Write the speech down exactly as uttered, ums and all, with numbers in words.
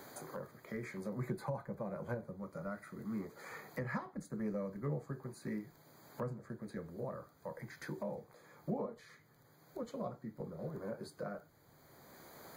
ramifications, and we could talk about at length on what that actually means. It happens to be, though, the good old frequency, resonant frequency of water, or H two O, which, which a lot of people know, is that